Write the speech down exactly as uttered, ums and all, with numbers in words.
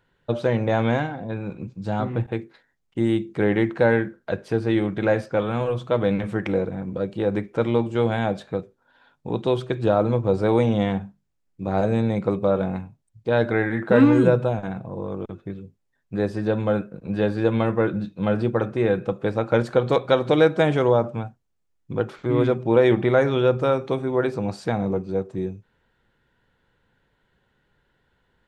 सबसे इंडिया में है जहाँ पे हम्म। है कि क्रेडिट कार्ड अच्छे से यूटिलाइज कर रहे हैं और उसका बेनिफिट ले रहे हैं। बाकी अधिकतर लोग जो हैं आजकल वो तो उसके जाल में फंसे हुए ही हैं, बाहर नहीं निकल पा रहे हैं। क्या है, क्रेडिट कार्ड मिल हम्म। जाता है और फिर जैसे जब मर जैसे जब मर, मर्जी पड़ती है तब पैसा खर्च कर तो कर तो लेते हैं शुरुआत में, बट फिर वो जब हम्म। पूरा यूटिलाइज हो जाता है तो फिर बड़ी समस्या आने लग जाती है।